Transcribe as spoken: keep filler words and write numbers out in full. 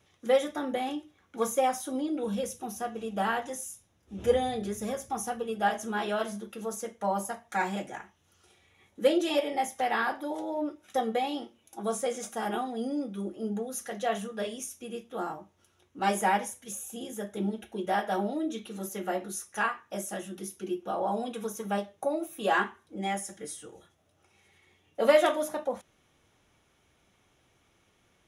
Vejo também você assumindo responsabilidades grandes, responsabilidades maiores do que você possa carregar. Vem dinheiro inesperado, também vocês estarão indo em busca de ajuda espiritual. Mas Áries precisa ter muito cuidado aonde que você vai buscar essa ajuda espiritual, aonde você vai confiar nessa pessoa. Eu vejo a busca por